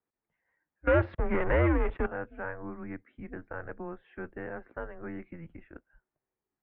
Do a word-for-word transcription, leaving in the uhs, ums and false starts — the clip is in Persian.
راست میگه، نمی‌بینی چقدر رنگ روی پیرزن باز شده؟ اصلا انگار یکی دیگه شده.